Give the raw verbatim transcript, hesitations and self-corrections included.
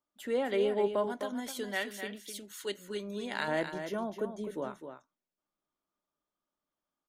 Tué à l'aéroport international Félix Houphouët-Boigny à Abidjan en Côte d'Ivoire.